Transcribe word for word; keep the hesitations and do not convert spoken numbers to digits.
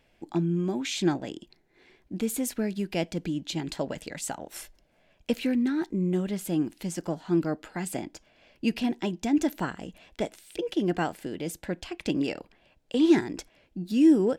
Emotionally, this is where you get to be gentle with yourself. If you're not noticing physical hunger present, you can identify that thinking about food is protecting you, and you